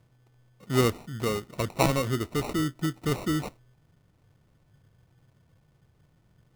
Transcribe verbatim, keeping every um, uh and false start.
Yes, the, I found out who the fish is, this is.